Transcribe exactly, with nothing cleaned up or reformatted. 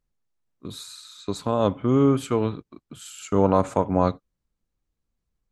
Ce sera un peu sur, sur la pharma,